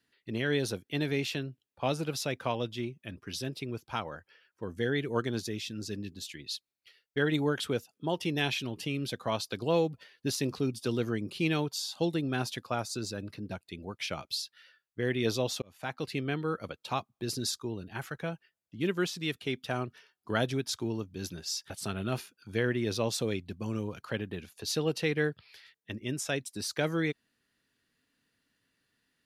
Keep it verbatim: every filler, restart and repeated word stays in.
in areas of innovation, positive psychology, and presenting with power for varied organizations and industries. Verity works with multinational teams across the globe. This includes delivering keynotes, holding masterclasses, and conducting workshops. Verity is also a faculty member of a top business school in Africa, the University of Cape Town Graduate School of Business. That's not enough. Verity is also a DeBono accredited facilitator, an insights discovery